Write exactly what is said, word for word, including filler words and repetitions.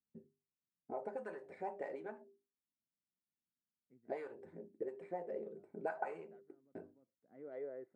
اعتقد الاتحاد تقريبا. ايه ده؟ ايوه الاتحاد، الاتحاد، ايوه الاتحاد، لا لا عيب. ده انا اتلخبطت. ايوه ايوه ايوه